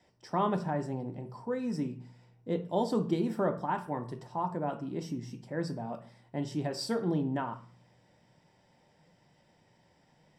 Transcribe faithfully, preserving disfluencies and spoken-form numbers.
traumatizing and, and crazy, it also gave her a platform to talk about the issues she cares about, and she has certainly not